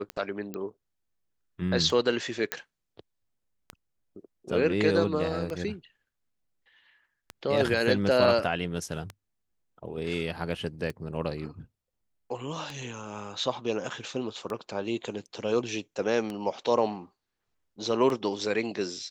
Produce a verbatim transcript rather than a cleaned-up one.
بتاع اليومين دول. امم. بس هو ده اللي فيه فكرة. طب غير ايه، كده قول لي ما حاجه ما كده. فيش. ايه طيب اخر يعني فيلم انت. اتفرجت عليه مثلا؟ او ايه حاجه شداك من قريب؟ والله يا صاحبي انا اخر فيلم اتفرجت عليه كانت ترايولوجي تمام المحترم، ذا لورد اوف ذا رينجز.